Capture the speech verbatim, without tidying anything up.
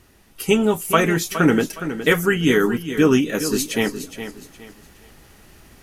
King of Fighters tournament every year with Billy as his champion.